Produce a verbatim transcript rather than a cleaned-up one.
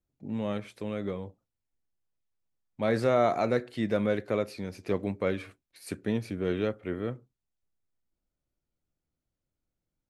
Não acho tão legal. Mas a, a daqui, da América Latina, você tem algum país que você pensa em viajar pra ver?